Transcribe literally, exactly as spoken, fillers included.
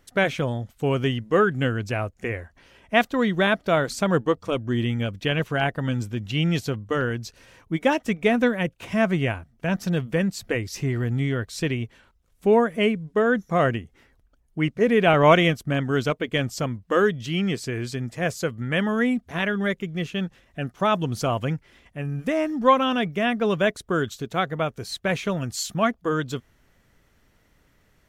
special for the bird nerds out there. After we wrapped our summer book club reading of Jennifer Ackerman's The Genius of Birds, we got together at Caveat. That's an event space here in New York City for a bird party. We pitted our audience members up against some bird geniuses in tests of memory, pattern recognition, and problem solving, and then brought on a gaggle of experts to talk about the special and smart birds of